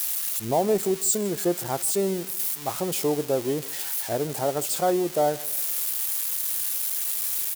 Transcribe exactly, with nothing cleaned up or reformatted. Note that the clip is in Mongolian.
Номыг үзсэн гэхэд хадсын махан шуугдаагүй. Харин таргалцгаа юу даа.